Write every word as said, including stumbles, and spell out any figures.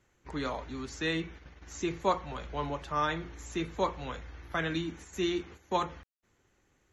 Creole. You will say, c'est fort moi. One more time, c'est fort moi. Finally, c'est fort